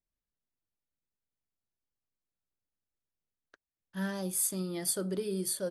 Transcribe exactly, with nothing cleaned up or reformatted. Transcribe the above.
Ai, sim, é sobre isso.